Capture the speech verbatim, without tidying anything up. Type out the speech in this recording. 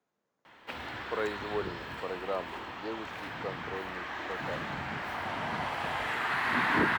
Производим программу девушки контрольный прокат.